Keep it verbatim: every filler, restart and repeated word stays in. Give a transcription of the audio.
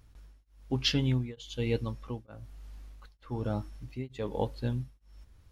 "Uczynił jeszcze jedną próbę, która wiedział o tym."